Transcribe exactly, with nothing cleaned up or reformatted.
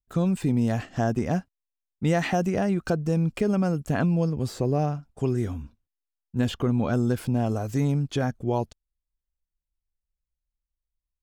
كن في مياه هادئة. مياه هادئة يقدم كلمة للتأمل والصلاة كل يوم. نشكر مؤلفنا العظيم جاك والت